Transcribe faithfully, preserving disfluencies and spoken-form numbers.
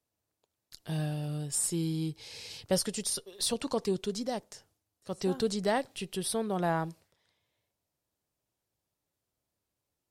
Euh, c'est parce que tu te... surtout quand tu es autodidacte. Quand tu es autodidacte, tu te sens dans la